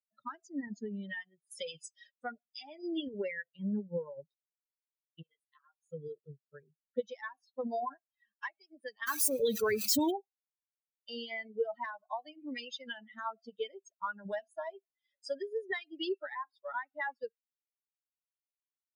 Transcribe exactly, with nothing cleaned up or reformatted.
continental United States from anywhere in the world, it is absolutely free. Could you ask for more? I think it's an absolutely great tool, and we'll have all the information on how to get it on the website. So this is Maggie B for Apps for iPads with